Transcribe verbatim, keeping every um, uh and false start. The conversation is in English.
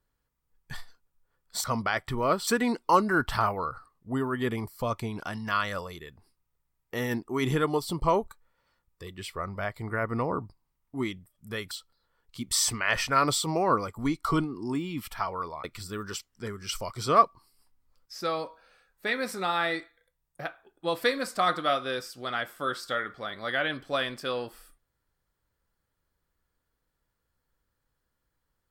Come back to us. Sitting under tower, we were getting fucking annihilated. And we'd hit them with some poke. They'd just run back and grab an orb. We'd, they'd keep smashing on us some more. Like, we couldn't leave tower line because they were just, they would just fuck us up. So, Famous and I, well, Famous talked about this when I first started playing. Like, I didn't play until